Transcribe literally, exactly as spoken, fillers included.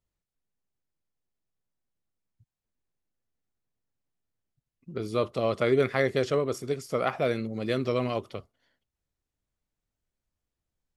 بالظبط، اه تقريبا حاجه كده شبه، بس ديكستر احلى لانه مليان دراما اكتر.